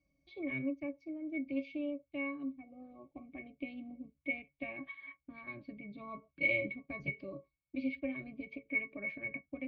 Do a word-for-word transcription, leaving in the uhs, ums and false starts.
আসলে আমি চাচ্ছিলাম যে দেশে একটা ভালো কোম্পানিতে এই মুহূর্তে একটা আ যদি জব এ ঢোকা যেত। বিশেষ করে আমি যে সেক্টরে পড়াশোনাটা করে